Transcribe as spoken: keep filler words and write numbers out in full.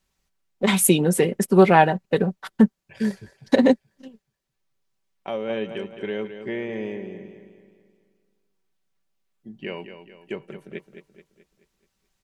Ay, sí, no sé, estuvo rara, pero A ver, yo creo que yo, yo preferiría